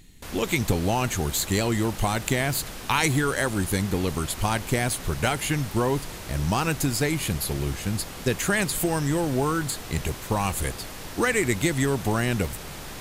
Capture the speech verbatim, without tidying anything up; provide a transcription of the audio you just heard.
Looking to launch or scale your podcast? I Hear Everything delivers podcast production, growth, and monetization solutions that transform your words into profit. Ready to give your brand of